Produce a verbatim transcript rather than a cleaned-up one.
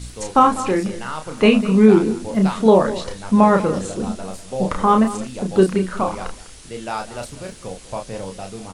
Fostered, they grew and flourished marvelously and promised a goodly crop.